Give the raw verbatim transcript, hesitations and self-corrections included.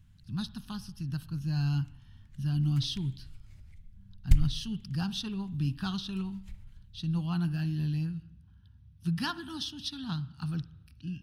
מה שתפס אותי דווקא זה, זה הנואשות. הנואשות גם שלו, בעיקר שלו, שנורא נגע לי ללב, וגם הנואשות שלה, אבל